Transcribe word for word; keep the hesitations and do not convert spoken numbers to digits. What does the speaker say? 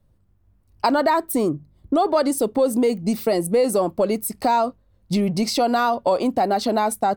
Another thing, nobody suppose make difference based on political, jurisdictional or international status.